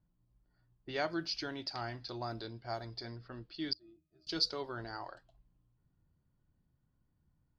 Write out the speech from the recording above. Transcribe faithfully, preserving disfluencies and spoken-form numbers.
The average journey time to London Paddington from Pewsey is just over an hour.